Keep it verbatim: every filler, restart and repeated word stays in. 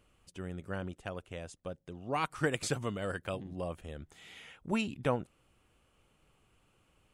during the Grammy telecast, but the rock critics of America love him. We don't